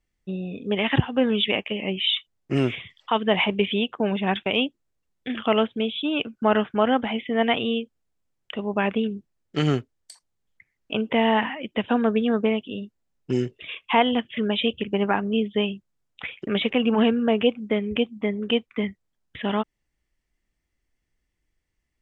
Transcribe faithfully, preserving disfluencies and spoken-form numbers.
يعني من الاخر الحب مش بياكل عيش. امم. هفضل احب فيك ومش عارفه ايه. خلاص ماشي. مره في مره بحس ان انا ايه. طب وبعدين؟ امم. انت التفاهم ما بيني وما بينك ايه؟ امم. هل في المشاكل بنبقى عاملين ازاي؟ المشاكل دي مهمه جدا جدا جدا بصراحه.